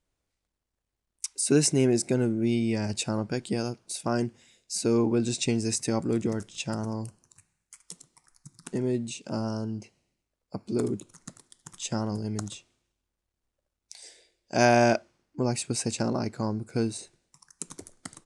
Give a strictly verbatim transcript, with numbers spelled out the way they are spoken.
So this name is gonna be uh, channel pick. Yeah, that's fine. So we'll just change this to upload your channel image and upload channel image. Uh, we'll actually say channel icon because